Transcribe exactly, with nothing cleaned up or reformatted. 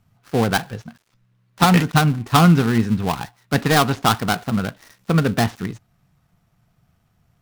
for that business. Tons and tons and tons of reasons why. But today I'll just talk about some of the some of the best reasons.